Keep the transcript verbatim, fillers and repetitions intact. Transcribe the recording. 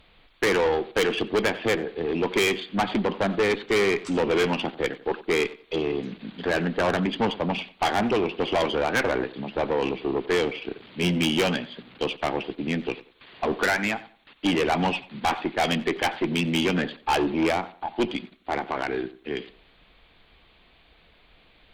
pero pero se puede hacer. Eh, lo que es más importante es que lo debemos hacer, porque eh, realmente ahora mismo estamos pagando los dos lados de la guerra. Les hemos dado los europeos mil millones, dos pagos de quinientos a Ucrania, y le damos básicamente casi mil millones al día a Putin para pagar el... Eh,